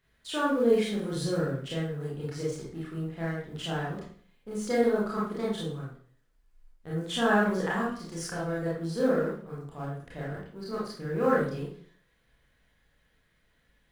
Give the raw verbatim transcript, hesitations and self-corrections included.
Strong relation of reserve generally existed between parent and child, instead of a confidential one, and the child was apt to discover that reserve on the part of the parent was not superiority,